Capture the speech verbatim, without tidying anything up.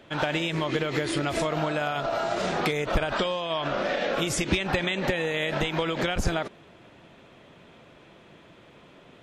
Creo que es una fórmula que trató incipientemente de, de involucrarse en la